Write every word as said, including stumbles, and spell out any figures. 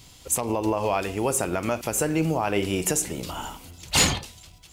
صلى الله عليه وسلم فسلموا عليه تسليما.